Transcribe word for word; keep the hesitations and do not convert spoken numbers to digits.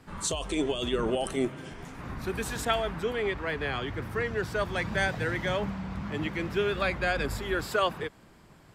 talking while you're walking. So this is how I'm doing it right now. You can frame yourself like that, there we go. And you can do it like that and see yourself.